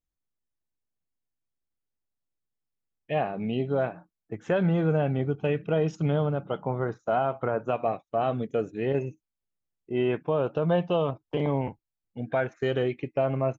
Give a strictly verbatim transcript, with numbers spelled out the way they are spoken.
É, amigo, é. Tem que ser amigo, né? Amigo tá aí pra isso mesmo, né? Pra conversar, pra desabafar muitas vezes. E, pô, eu também tô, tenho um, um parceiro aí que tá numa